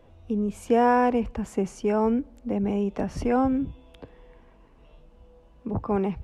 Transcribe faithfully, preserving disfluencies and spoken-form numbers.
iniciar esta sesión de meditación, busca un espacio